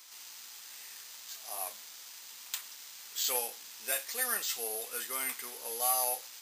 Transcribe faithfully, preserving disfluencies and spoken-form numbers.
Um, so that clearance hole is going to allow